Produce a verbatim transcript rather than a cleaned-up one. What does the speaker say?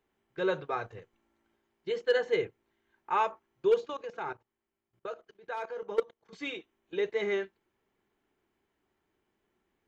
गलत बात है। जिस तरह से आप दोस्तों के साथ वक्त बिताकर बहुत खुशी लेते हैं,